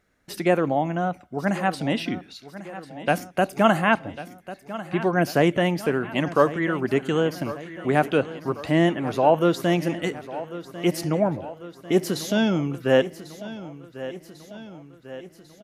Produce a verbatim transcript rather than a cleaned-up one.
together long enough, we're going to have some issues. We're going to have some that's that's going to happen. That's, that's gonna happen. People are going to say things that are inappropriate or ridiculous, and we have to repent and resolve those things. And it, it's normal. It's assumed that